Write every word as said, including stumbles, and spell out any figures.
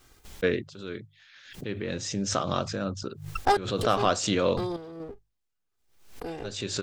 被就是被别人欣赏啊这样子。比如说《大话西游》，嗯，对，那其实